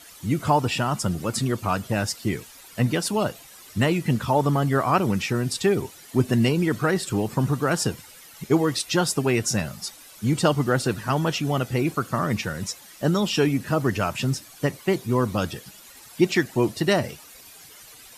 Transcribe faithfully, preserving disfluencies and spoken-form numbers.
You call the shots on what's in your podcast queue. And guess what? Now you can call them on your auto insurance too with the Name Your Price tool from Progressive. It works just the way it sounds. You tell Progressive how much you want to pay for car insurance, and they'll show you coverage options that fit your budget. Get your quote today.